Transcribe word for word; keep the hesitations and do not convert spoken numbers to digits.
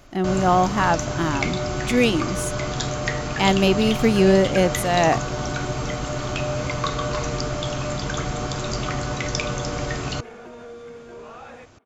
and we all have um, dreams. And maybe for you, it's a